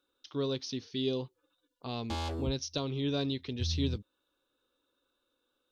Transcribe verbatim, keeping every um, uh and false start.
Skrillexy feel. Um, when it's down here, then you can just hear the